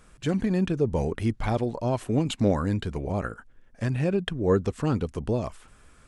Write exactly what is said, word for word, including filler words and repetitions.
Jumping into the boat, he paddled off once more into the water and headed toward the front of the bluff.